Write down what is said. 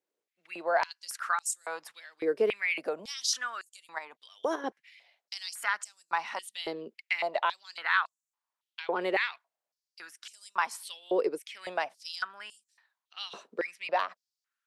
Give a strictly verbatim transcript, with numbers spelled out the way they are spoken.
we were at this crossroads where we were getting ready to go national. It was getting ready to blow up. And I sat down with my husband and I wanted out. I wanted out. It was killing my soul. It was killing my family. Oh, brings me back.